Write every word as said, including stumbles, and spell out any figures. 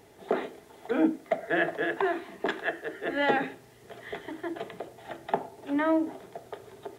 There. You know,